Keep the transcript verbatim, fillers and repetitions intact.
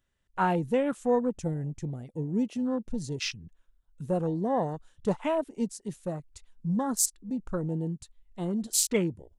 I therefore return to my original position, that a law, to have its effect, must be permanent and stable.